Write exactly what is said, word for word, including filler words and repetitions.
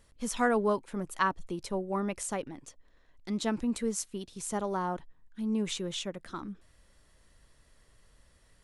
His heart awoke from its apathy to a warm excitement, and jumping to his feet, he said aloud, "I knew she was sure to come."